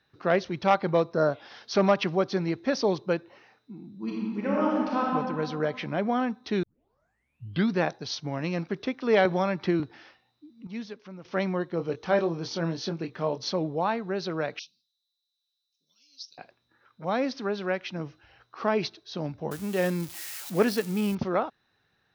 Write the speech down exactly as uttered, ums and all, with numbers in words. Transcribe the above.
Christ. We talk about the so much of what's in the epistles, but we, we don't often talk about the resurrection. I wanted to do that this morning, and particularly I wanted to use it from the framework of a title of the sermon simply called, So Why Resurrection? Why is that? Why is the resurrection of Christ so important, and what does it mean for us?